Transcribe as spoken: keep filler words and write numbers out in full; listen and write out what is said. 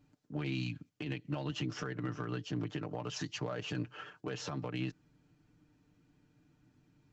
we, in acknowledging freedom of religion, we didn't want a situation where somebody is